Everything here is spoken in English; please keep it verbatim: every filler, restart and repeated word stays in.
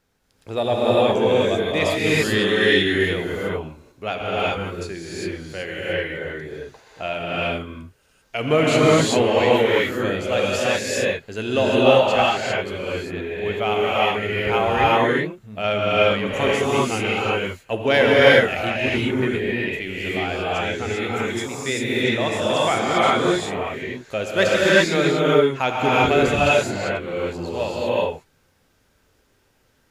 Because I love my life. Like, this was really, really good film. Black Panther two is very, very, very good. Um, emotional the whole way through. It's like you said, there's a lot of love chapters without being empowering. Um, you're constantly kind of aware of that he wouldn't even if he was alive. So you kind of constantly feeling his loss. It's quite emotional, I think. Especially because you know how good a person he was as well.